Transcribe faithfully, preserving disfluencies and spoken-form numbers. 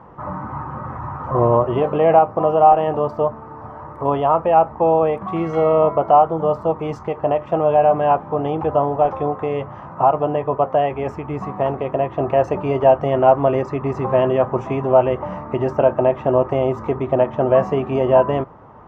तो ये ब्लेड आपको नज़र आ रहे हैं दोस्तों। तो यहाँ पे आपको एक चीज़ बता दूं दोस्तों कि इसके कनेक्शन वगैरह मैं आपको नहीं बताऊंगा, क्योंकि हर बंदे को पता है कि एसी डीसी फ़ैन के कनेक्शन कैसे किए जाते हैं। नॉर्मल एसी डीसी फ़ैन या खुर्शीद वाले के जिस तरह कनेक्शन होते हैं, इसके भी कनेक्शन वैसे ही किए जाते हैं।